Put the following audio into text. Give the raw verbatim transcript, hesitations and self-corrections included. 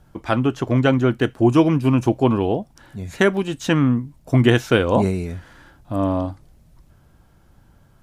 반도체 공장 지을 때 보조금 주는 조건으로 예. 세부 지침 공개했어요. 예, 예. 어,